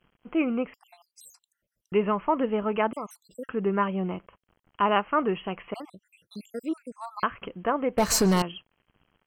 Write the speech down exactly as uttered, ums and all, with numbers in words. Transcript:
C'était une expérience. Les enfants devaient regarder un spectacle de marionnettes. À la fin de chaque scène, il y avait une remarque d'un des personnages.